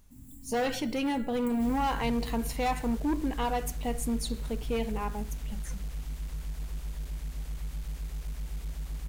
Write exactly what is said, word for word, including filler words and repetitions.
Solche Dinge bringen nur einen Transfer von guten Arbeitsplätzen zu prekären Arbeitsplätzen.